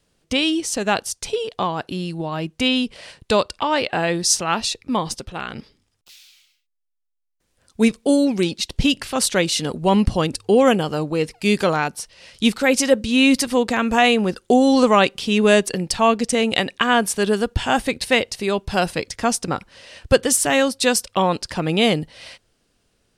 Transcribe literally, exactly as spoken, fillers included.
D, so that's T R E Y D dot I O slash masterplan. We've all reached peak frustration at one point or another with Google Ads. You've created a beautiful campaign with all the right keywords and targeting and ads that are the perfect fit for your perfect customer, but the sales just aren't coming in.